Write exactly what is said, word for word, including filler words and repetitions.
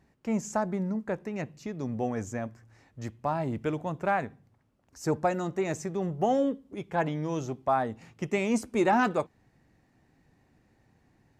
Quem sabe nunca tenha tido um bom exemplo de pai e, pelo contrário, seu pai não tenha sido um bom e carinhoso pai, que tenha inspirado a